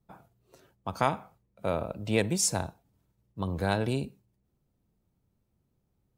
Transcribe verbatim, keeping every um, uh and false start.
maka uh, dia bisa menggali